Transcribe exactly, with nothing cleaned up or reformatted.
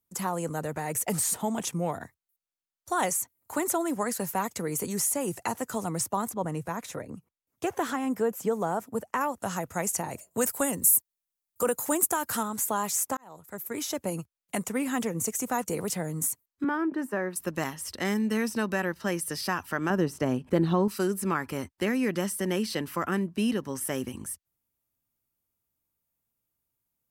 Italian leather bags, and so much more. Plus, Quince only works with factories that use safe, ethical, and responsible manufacturing. Get the high-end goods you'll love without the high price tag with Quince. Go to quince.com slash style for free shipping and three sixty-five day returns. Mom deserves the best, and there's no better place to shop for Mother's Day than Whole Foods Market. They're your destination for unbeatable savings.